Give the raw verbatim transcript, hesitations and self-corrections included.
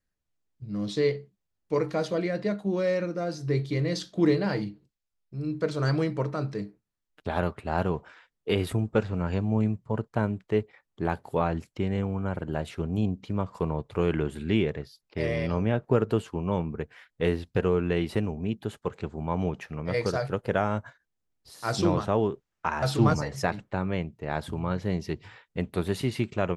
No sé, ¿por casualidad te acuerdas de quién es Kurenai? Un personaje muy importante. Claro, claro. Es un personaje muy importante, la cual tiene una relación íntima con otro de los líderes, que no me Eh, acuerdo su nombre, es, pero le dicen humitos porque fuma mucho, no me acuerdo, exacto. creo que era, s- no, Asuma, Sabu, Asuma Asuma, Sensei. exactamente, Asuma Sensei. Entonces sí, sí, claro.